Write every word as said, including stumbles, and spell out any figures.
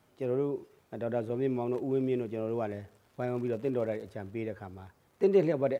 ကျွန်တော်တို့ဒေါက်တာဇော်မြင့်မောင်တို့ဦးဝင်းမြင့်တို့ကျွန်တော်တို့ကလည်းဝိုင်းဝန်းပြီးတော့တင့်တော်တဲ့အကြံပေးတဲ့ခါမှာတင့်တက်လျက်ပတ်တဲ့